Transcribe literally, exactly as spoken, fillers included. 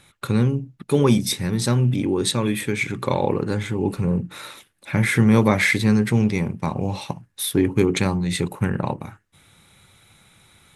可能跟我以前相比，我的效率确实是高了，但是我可能还是没有把时间的重点把握好，所以会有这样的一些困扰吧。